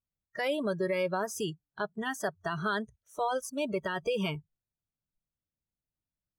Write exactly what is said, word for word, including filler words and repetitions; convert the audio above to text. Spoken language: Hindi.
कई मदुरैवासी अपना सप्ताहांत फॉल्स में बिताते हैं।